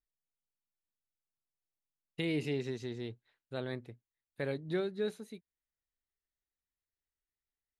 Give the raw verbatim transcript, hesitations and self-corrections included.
Sí, sí, sí, sí, sí, totalmente. Pero yo, yo eso sí.